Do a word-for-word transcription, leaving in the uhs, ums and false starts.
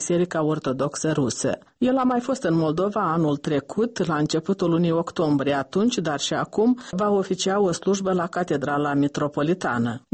Biserica Ortodoxă Rusă. El a mai fost în Moldova anul trecut, la începutul lunii octombrie. Atunci, dar și acum, va oficia o slujbă la Catedrala Mitropolitană.